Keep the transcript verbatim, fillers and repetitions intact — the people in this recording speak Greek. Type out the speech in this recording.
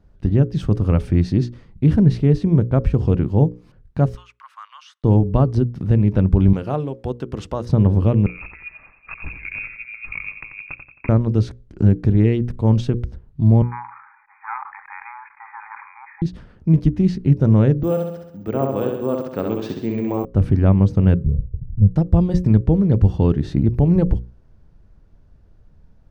Για τις φωτογραφίσεις είχαν σχέση με κάποιο χορηγό, καθώς προφανώς το budget δεν ήταν πολύ μεγάλο, οπότε προσπάθησαν να βγάλουν κάνοντας create concept μόνο. Νικητής ήταν ο Έντουαρντ. Μπράβο Έντουαρντ, καλό ξεκίνημα. Τα φιλιά μας στον Έντουαρντ. Μετά πάμε στην επόμενη αποχώρηση. Η επόμενη αποχώρηση